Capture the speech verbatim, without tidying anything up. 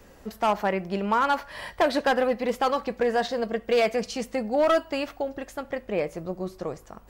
Стал Фарид Гильманов. Также кадровые перестановки произошли на предприятиях «Чистый город» и в комплексном предприятии благоустройства.